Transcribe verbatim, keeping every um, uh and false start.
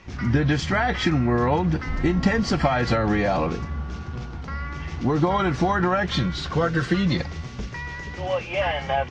The distraction world intensifies our reality. We're going in four directions, quadrophenia. Well, yeah, and that's